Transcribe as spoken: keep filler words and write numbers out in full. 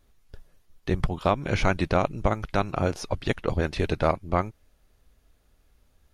Dem Programm erscheint die Datenbank dann als objektorientierte Datenbank.